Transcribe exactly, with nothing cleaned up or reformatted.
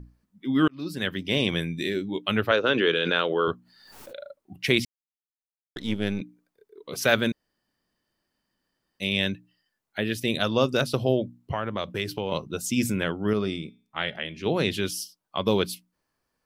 we were losing every game and it, under five hundred, and now we're uh, chasing even seven. And I just think I love that's the whole part about baseball, the season that really I, I enjoy is just, although it's